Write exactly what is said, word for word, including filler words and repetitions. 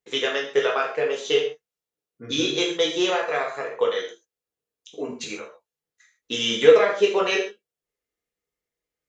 específicamente la marca M G, uh-huh. y él me lleva a trabajar con él, un chino. Y yo trabajé con él